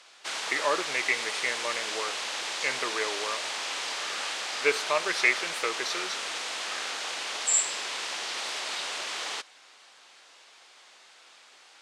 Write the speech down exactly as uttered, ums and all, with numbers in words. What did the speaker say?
The art of making machine learning work in the real world. This conversation focuses